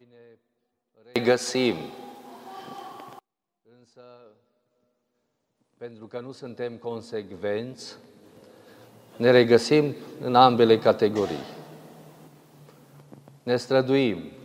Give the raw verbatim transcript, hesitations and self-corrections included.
ne regăsim. Însă, pentru că nu suntem consecvenți, ne regăsim în ambele categorii. Ne străduim